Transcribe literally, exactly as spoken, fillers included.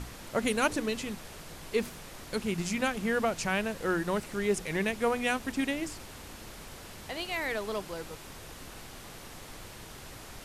Okay, not to mention, if okay, did you not hear about China or North Korea's internet going down for two days? I think I heard a little blurb of